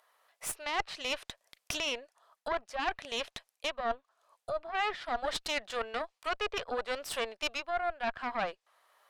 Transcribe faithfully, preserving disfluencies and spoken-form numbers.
Snatch lift, clean ও jerk lift এবং উভয়ের সমষ্টির জন্য প্রতিটি ওজন শ্রেণীতে বিবরণ রাখা হয়।